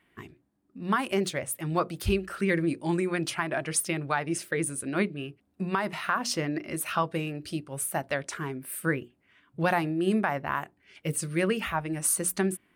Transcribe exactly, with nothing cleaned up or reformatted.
My interest, and what became clear to me only when trying to understand why these phrases annoyed me, my passion is helping people set their time free. What I mean by that, it's really having a system